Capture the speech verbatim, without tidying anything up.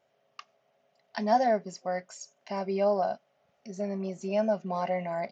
Another of his works, "Fabiola", is in the Museum of Modern Art